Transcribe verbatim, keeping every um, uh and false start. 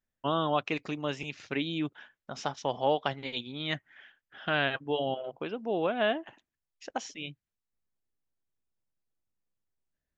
Mano, aquele climazinho frio, dançar forró com as neguinhas. É bom, coisa boa, é. Isso assim.